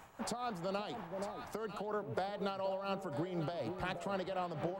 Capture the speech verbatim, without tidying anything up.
Times of the night. Third quarter, bad night all around for Green Bay. Pack trying to get on the board.